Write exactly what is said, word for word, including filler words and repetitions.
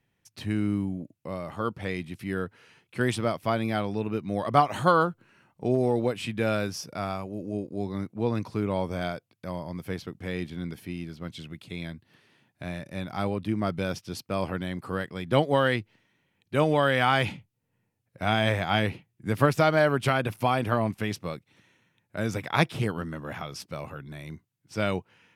to uh, her page if you're curious about finding out a little bit more about her or what she does. Uh, we'll, we'll we'll include all that on the Facebook page and in the feed as much as we can, uh, and I will do my best to spell her name correctly. Don't worry, don't worry. I, I, I. The first time I ever tried to find her on Facebook, I was like, I can't remember how to spell her name. So